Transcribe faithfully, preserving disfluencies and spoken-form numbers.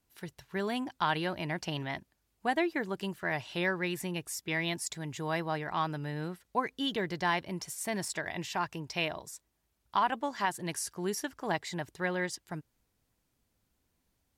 for thrilling audio entertainment. Whether you're looking for a hair-raising experience to enjoy while you're on the move or eager to dive into sinister and shocking tales, Audible has an exclusive collection of thrillers from